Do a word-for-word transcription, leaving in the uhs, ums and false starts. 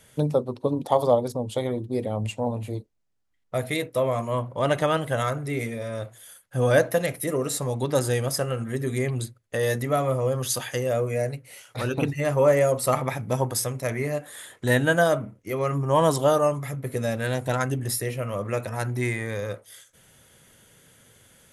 انت بتكون بتحافظ على جسمك بشكل كبير يعني، مش مؤمن فيه. اكيد طبعا. اه وانا كمان كان عندي آه، هوايات تانية كتير ولسه موجودة، زي مثلا الفيديو جيمز. هي دي بقى هواية مش صحية أوي يعني، ولكن هي هواية بصراحة بحبها وبستمتع بيها. لأن أنا من وأنا صغير أنا بحب كده يعني. أنا كان عندي بلاي ستيشن، وقبلها كان عندي